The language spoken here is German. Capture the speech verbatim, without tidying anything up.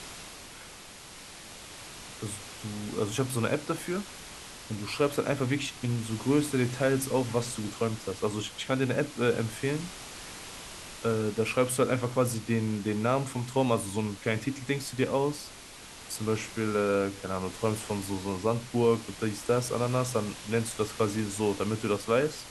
Also, du, also ich habe so eine App dafür und du schreibst dann einfach wirklich in so größte Details auf, was du geträumt hast. Also ich, ich kann dir eine App äh, empfehlen. Äh, da schreibst du halt einfach quasi den, den Namen vom Traum, also so einen kleinen Titel denkst du dir aus. Zum Beispiel, äh, keine Ahnung, du träumst von so, so einer Sandburg und dies, das, Ananas, dann nennst du das quasi so, damit du das weißt.